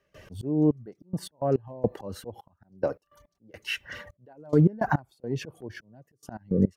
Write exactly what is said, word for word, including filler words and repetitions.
زور به این سوالها پاسخ خواهم داد. یک، دلایل افزایش خشونت صهیونیستی